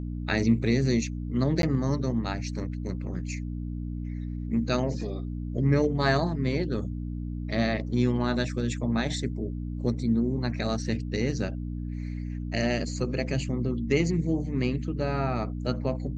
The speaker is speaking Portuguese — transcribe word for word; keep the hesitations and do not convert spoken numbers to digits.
As empresas não demandam mais tanto quanto antes. Então, Sim. o meu maior medo é, e uma das coisas que eu mais, tipo, continuo naquela certeza é sobre a questão do desenvolvimento da, da tua